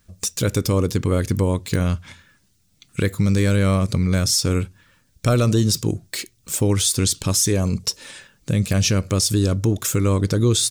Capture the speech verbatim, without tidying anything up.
trettiotalet är på väg tillbaka rekommenderar jag att de läser Per Landins bok Forsters patient. Den kan köpas via Bokförlaget August